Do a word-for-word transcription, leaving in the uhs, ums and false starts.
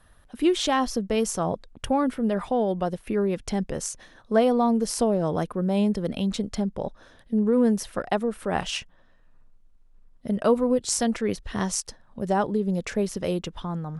A few shafts of basalt, torn from their hold by the fury of tempests, lay along the soil like remains of an ancient temple, in ruins forever fresh, and over which centuries passed without leaving a trace of age upon them.